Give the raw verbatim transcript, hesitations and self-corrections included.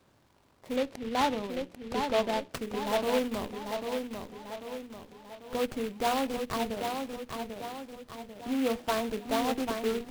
Click level to go back to the level mode. Go to download items. You will find the downloaded